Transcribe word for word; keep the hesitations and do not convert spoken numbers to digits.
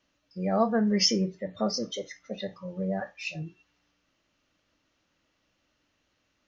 The album received a positive critical reaction.